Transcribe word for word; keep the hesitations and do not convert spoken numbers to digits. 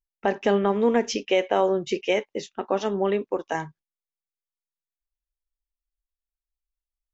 perquè el nom d'una xiqueta o d'un xiquet és una cosa molt important.